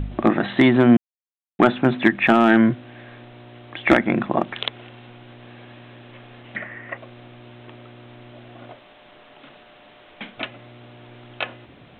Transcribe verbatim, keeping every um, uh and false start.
of a seasoned Westminster chime striking clock.